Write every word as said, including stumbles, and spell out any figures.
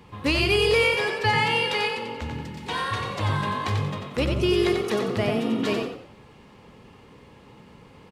Pretty little baby, pretty little baby.